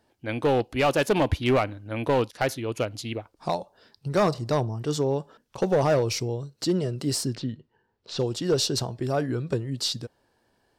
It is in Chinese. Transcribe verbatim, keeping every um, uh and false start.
能够不要再这么疲软了，能够开始有转机吧。好，你刚刚有提到嘛，就说 C O V O 还有说今年第四季手机的市场比他原本预期的